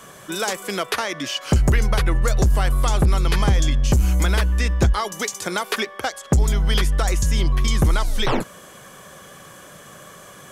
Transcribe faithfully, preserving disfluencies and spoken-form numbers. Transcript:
Life in a pie dish. Bring back the Rettle five thousand on the mileage. Man, I did that, I whipped and I flipped packs. Only really started seeing peas when I flipped.